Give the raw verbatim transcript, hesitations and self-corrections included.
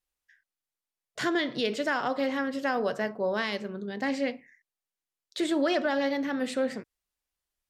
他们也知道 OK 他们知道我在国外怎么怎么样，但是就是我也不知道该跟他们说什么。